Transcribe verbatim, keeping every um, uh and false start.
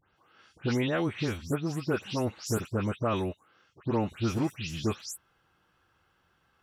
przemieniały się w bezużyteczną stertę metalu, którą przywrócić do